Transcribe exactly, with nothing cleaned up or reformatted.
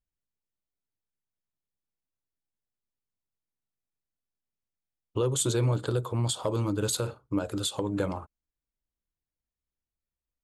والله بص، زي ما قلت لك، هم اصحاب المدرسه وبعد كده اصحاب الجامعه.